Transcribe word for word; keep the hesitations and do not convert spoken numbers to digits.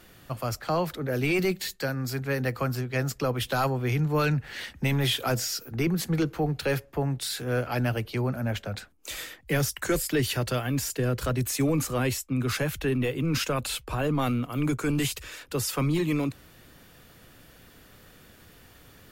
noch was kauft und erledigt, dann sind wir in der Konsequenz, glaube ich, da, wo wir hinwollen, nämlich als Lebensmittelpunkt, Treffpunkt einer Region, einer Stadt. Erst kürzlich hatte eines der traditionsreichsten Geschäfte in der Innenstadt, Pallmann, angekündigt, dass Familien und